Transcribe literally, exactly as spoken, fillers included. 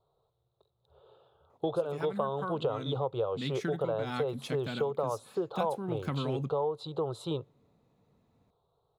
乌克兰国防部长一号表示，乌克兰再次收到四套美制高机动性